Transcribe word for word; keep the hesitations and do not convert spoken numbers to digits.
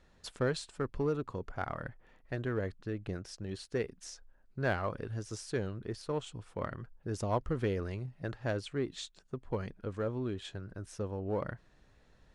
First for political power and directed against new states. Now it has assumed a social form. It is all-prevailing and has reached the point of revolution and civil war.